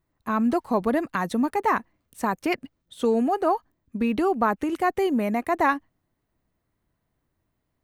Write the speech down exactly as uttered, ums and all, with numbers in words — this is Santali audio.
ᱟᱢ ᱫᱚ ᱠᱷᱚᱵᱚᱨᱮᱢ ᱟᱸᱡᱚᱢ ᱟᱠᱟᱫᱟ ? ᱥᱟᱪᱮᱫ ᱥᱳᱣᱢᱳ ᱫᱚ ᱵᱤᱰᱟᱹᱣ ᱵᱟᱹᱛᱤᱞ ᱠᱟᱛᱮᱭ ᱢᱮᱱ ᱟᱠᱟᱫᱟ